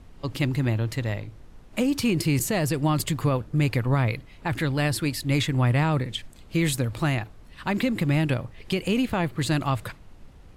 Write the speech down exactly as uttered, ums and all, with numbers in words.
Kim Comando today. A T and T says it wants to, quote, make it right after last week's nationwide outage. Here's their plan. I'm Kim Comando. Get eighty-five percent off